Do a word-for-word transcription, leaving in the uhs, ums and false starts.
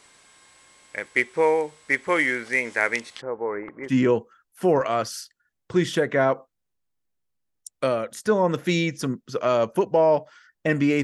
Uh, before before using DaVinci Turbo deal for us, please check out uh, still on the feed some uh, football, N B A